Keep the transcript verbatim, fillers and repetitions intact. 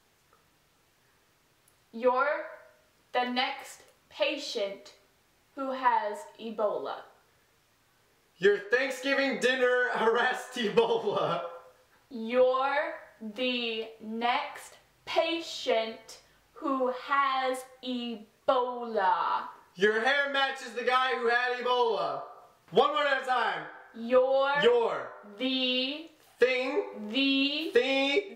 You're the next patient who has Ebola. Your Thanksgiving dinner harassed Ebola. You're the next patient who has Ebola. Your hair matches the guy who had Ebola. One word at a time. You're You're the thing the the